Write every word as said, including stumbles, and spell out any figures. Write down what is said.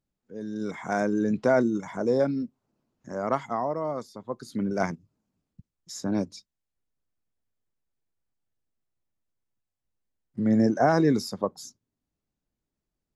الح- اللي انتقل حاليا آه، راح إعارة الصفاقس من الأهلي السنة دي. من الأهلي للصفاقس.